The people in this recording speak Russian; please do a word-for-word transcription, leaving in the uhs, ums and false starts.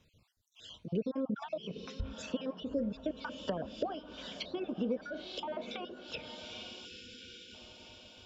Грин говорит, семьдесят девяносто, ой, шесть девяносто шесть.